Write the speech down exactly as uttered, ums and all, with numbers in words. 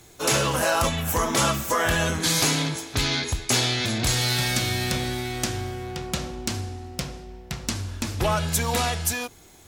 A little help from my friends. What do I do?